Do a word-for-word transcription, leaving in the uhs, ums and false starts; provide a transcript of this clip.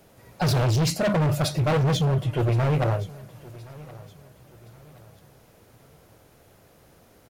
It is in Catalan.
Es registra com el festival més multitudinari de l'any.